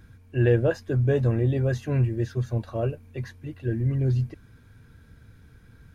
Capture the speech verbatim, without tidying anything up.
Les vastes baies dans l'élévation du vaisseau central expliquent la luminosité.